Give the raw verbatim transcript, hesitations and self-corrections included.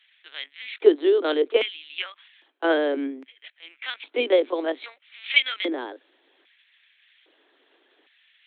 sur un disque dur dans lequel il y a euh, une quantité d'informations phénoménale.